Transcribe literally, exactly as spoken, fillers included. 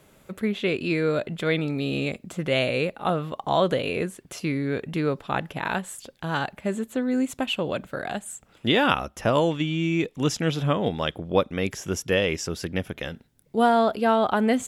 Appreciate you joining me today of all days to do a podcast because uh, it's a really special one for us. Yeah. Tell the listeners at home, like, what makes this day so significant. Well, y'all, on this